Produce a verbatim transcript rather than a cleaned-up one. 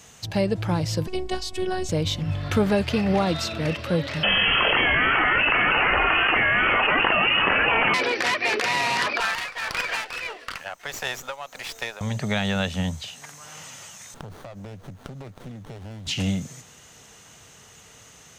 pay the price of industrialization, provoking widespread protest. Rapaz, isso dá uma tristeza muito grande na gente. Por saber que tudo aquilo que a gente